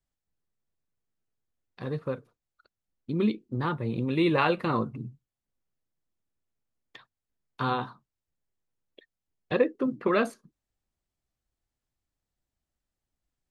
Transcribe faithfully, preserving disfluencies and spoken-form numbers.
अरे पर इमली ना भाई, इमली लाल कहाँ होती? हाँ। अरे तुम थोड़ा सा।